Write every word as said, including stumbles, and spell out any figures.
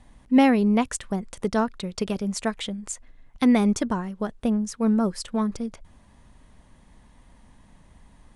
Mary next went to the doctor to get instructions, and then to buy what things were most wanted.